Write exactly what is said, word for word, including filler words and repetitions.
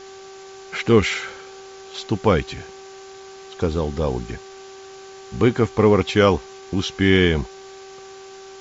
— Что ж, ступайте, — сказал Дауги. Быков проворчал: — Успеем.